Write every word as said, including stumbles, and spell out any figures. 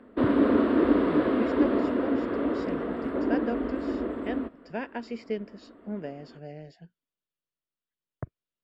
De húsdokterspost sil op de twa dokters en twa assistentes oanwêzich wêze.